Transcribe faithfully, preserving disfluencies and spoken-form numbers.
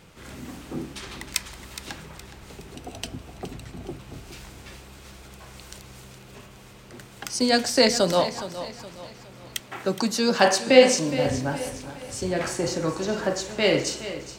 新約聖書のろくじゅうはちページになります。新約聖書ろくじゅうはちページ。